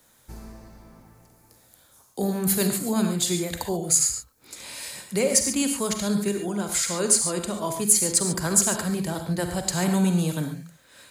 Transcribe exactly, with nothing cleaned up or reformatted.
Um fünf Uhr mit Juliette Groß. Der S P D-Vorstand will Olaf Scholz heute offiziell zum Kanzlerkandidaten der Partei nominieren.